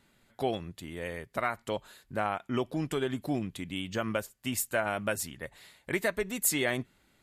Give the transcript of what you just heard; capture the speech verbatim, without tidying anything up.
Conti, è tratto da Lo Cunto degli Cunti di Giambattista Basile. Rita Pedizzi ha